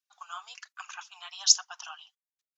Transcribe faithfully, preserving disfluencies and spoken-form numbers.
econòmic amb refineries de petroli.